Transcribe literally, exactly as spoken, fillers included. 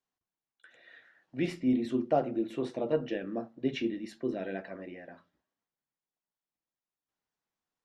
Visti i risultati del suo stratagemma, decide di sposare la cameriera.